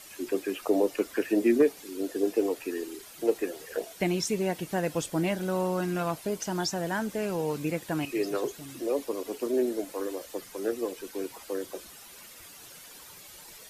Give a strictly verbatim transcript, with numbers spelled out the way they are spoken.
Entonces, como esto es prescindible, evidentemente no quieren, no quieren dejar. ¿Tenéis idea quizá de posponerlo en nueva fecha más adelante o directamente? Sí, no, no, por nosotros no hay ningún problema posponerlo, no se puede posponer.